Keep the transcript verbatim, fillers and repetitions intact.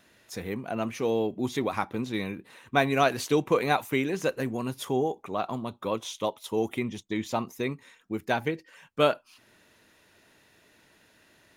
to him, and I'm sure we'll see what happens. You know, Man United are still putting out feelers that they want to talk. Like, oh my God, stop talking, just do something with David. But